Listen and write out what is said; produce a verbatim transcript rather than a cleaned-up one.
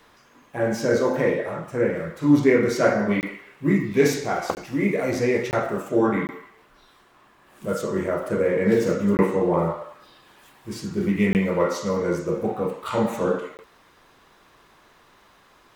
and says, okay, uh, today, on Tuesday of the second week, read this passage. Read Isaiah chapter forty. That's what we have today, and it's a beautiful one. This is the beginning of what's known as the Book of Comfort.